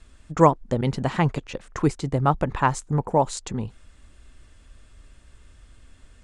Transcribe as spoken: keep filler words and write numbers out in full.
dropped them into the handkerchief, twisted them up, and passed them across to me.